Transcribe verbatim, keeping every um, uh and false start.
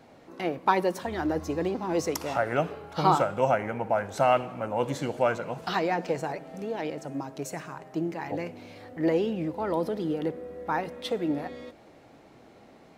誒拜咗親人啊，自己拎翻去食嘅。係咯，通常都係咁嘛，拜完山咪攞啲燒肉翻去食咯。係啊，其實呢樣嘢就唔係幾適合。點解咧？你如果攞咗啲嘢，你擺出邊嘅